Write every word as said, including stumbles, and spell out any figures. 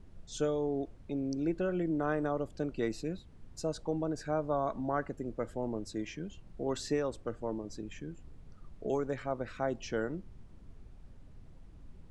So in literally nine out of ten cases, SaaS companies have uh, marketing performance issues or sales performance issues, or they have a high churn,